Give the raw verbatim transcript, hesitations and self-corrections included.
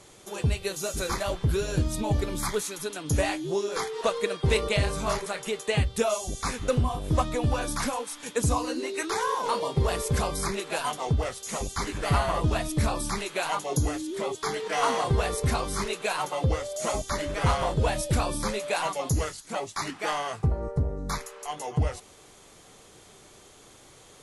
With niggas up to no good, smoking them swishers in them backwoods, fucking them thick ass hoes, I get that dough. The motherfucking West Coast is all a nigga know. I'm a West Coast nigga. I'm a West Coast nigga. I'm a West Coast nigga. I'm a West Coast nigga. I'm a West Coast nigga. I'm a West Coast nigga. I'm a West Coast nigga. I'm a West Coast nigga. I'm a West